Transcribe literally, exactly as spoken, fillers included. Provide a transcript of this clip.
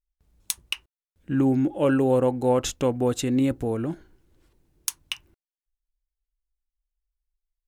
Lum oluoro got to boche nie polo.